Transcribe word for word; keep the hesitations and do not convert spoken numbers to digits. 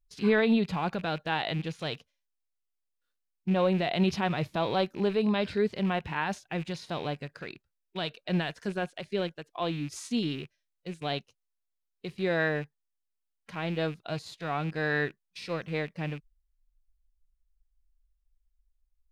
hearing you talk about that and just like knowing that anytime I felt like living my truth in my past, I've just felt like a creep. Like, and that's because that's, I feel like that's all you see is like, if you're kind of a stronger, short haired kind of